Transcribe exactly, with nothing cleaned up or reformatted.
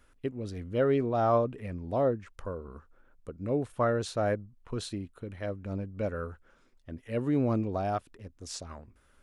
It was a very loud and large purr, but no fireside pussy could have done it better, and everyone laughed at the sound.